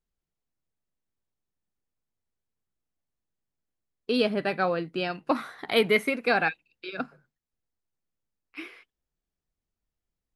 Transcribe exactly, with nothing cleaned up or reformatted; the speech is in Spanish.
Y ya se te acabó el tiempo. Es decir, que ahora yo.